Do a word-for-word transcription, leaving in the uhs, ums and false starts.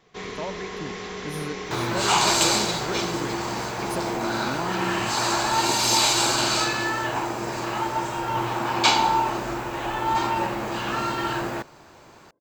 It's all Greek food. This is a great ingredients, except for